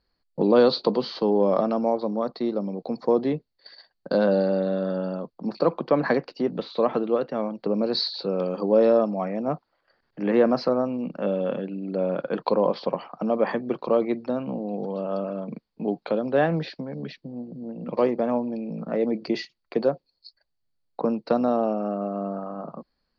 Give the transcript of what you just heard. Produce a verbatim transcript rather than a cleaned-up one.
والله يا اسطى، بص، هو انا معظم وقتي لما بكون فاضي، آه مفترض كنت بعمل حاجات كتير، بس الصراحه دلوقتي انا كنت بمارس آه هوايه معينه، اللي هي مثلا آه ال- القراءه. الصراحه انا بحب القراءه جدا، و- آه، والكلام ده يعني مش مش من قريب، يعني هو من ايام الجيش كده. كنت انا